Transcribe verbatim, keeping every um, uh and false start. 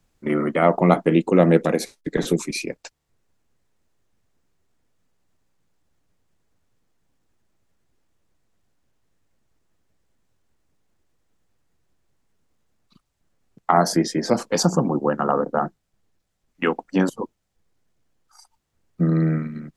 Y ya con las películas me parece que es suficiente. Ah, sí, sí, esa, esa fue muy buena, la verdad. Yo pienso, mm,